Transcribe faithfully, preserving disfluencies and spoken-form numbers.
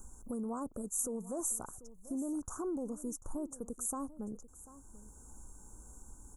When Whitebeard saw this sight, he nearly tumbled off his perch with excitement.